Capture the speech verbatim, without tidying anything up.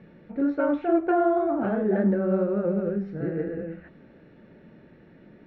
tous en chantant à la noce.